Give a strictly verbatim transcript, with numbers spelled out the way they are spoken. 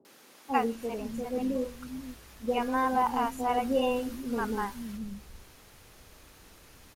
A diferencia de Luke, llamaba a Sarah Jane mamá.